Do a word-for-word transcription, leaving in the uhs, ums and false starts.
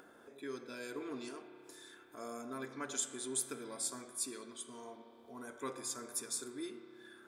Da je Rumunija nalik Mađarskoj zaustavila sankcije, odnosno ona je protiv sankcija Srbiji,